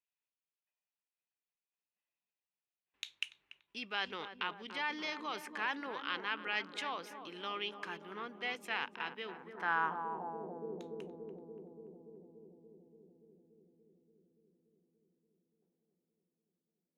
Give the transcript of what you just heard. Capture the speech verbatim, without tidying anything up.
Ibadan, Abuja, Lagos, Kano, Anambra, Jos, Ilorin, Kaduna, Delta, Abeokuta.